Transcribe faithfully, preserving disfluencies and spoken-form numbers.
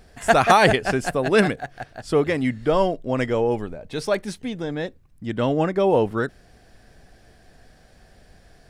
It's the highest. It's the limit. So, again, you don't want to go over that. Just like the speed limit, you don't want to go over it.